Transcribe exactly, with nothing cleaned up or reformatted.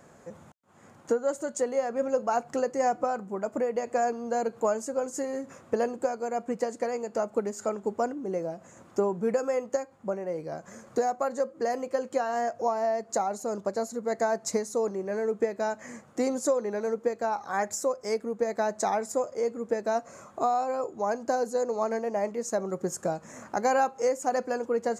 तो दोस्तों चलिए अभी हम लोग बात कर लेते हैं यहाँ पर वोडाफोन आइडिया के अंदर कौन से कौन से प्लान का अगर आप रिचार्ज करेंगे तो आपको डिस्काउंट कूपन मिलेगा। तो वीडियो में एंड तक बने रहेगा। तो यहाँ पर जो प्लान निकल के आया है वो आया है चार सौ उनपचास रुपये का, छः सौ निन्यानवे रुपये का, तीन सौ निन्यानवे रुपये का, आठ सौ एक रुपये का, चार सौ एक रुपये का और one thousand one hundred ninety seven rupees का। अगर आप ये सारे प्लान को रिचार्ज